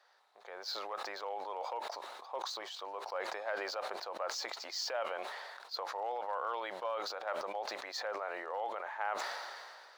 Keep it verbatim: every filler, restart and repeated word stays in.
Okay, this is what these old little hook, hooks used to look like. They had these up until about sixty-seven. So for all of our early bugs that have the multi-piece headliner, you're all going to have